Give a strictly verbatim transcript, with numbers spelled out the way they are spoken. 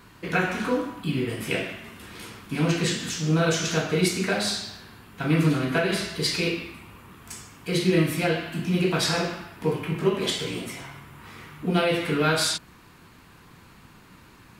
práctico y vivencial. Digamos que una de sus características también fundamentales es que es vivencial y tiene que pasar por tu propia experiencia. Una vez que lo has